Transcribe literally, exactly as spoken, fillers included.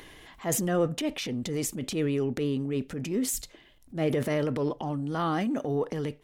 has no objection to this material being reproduced, made available online or electronically,